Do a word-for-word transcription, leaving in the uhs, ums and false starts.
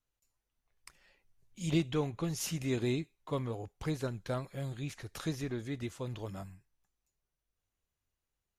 Il est donc considéré comme présentant un risque très élevé d'effondrement.